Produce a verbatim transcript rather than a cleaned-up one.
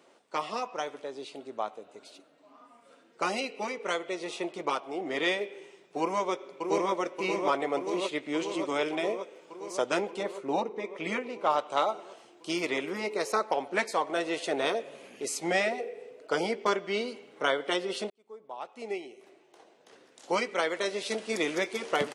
कहां प्राइवेटाइजेशन की बात है अध्यक्ष जी? कहीं कोई प्राइवेटाइजेशन की बात नहीं। मेरे पूर्ववर्ती माननीय मंत्री श्री पीयूष जी गोयल ने सदन के फ्लोर पे क्लियरली कहा था कि रेलवे एक ऐसा कॉम्प्लेक्स ऑर्गेनाइजेशन है, इसमें कहीं पर भी प्राइवेटाइजेशन की कोई बात ही नहीं है। कोई प्राइवेटाइजेशन की रेलवे के प्राइवेट